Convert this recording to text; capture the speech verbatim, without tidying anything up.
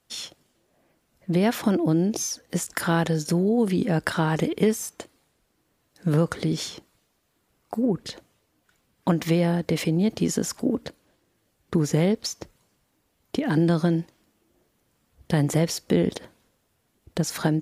wer von uns ist gerade so, wie er gerade ist, wirklich gut? Und wer definiert dieses Gut? Du selbst, die anderen, dein Selbstbild, das Fremdbild?